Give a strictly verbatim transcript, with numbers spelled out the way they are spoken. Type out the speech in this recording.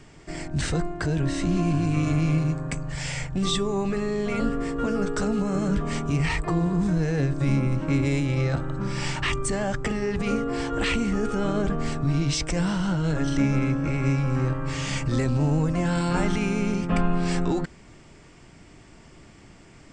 نفكر فيك، نجوم الليل والقمر يحكوا بيا، حتى قلبي رح يهضر ويشكي عليا، لموني عليك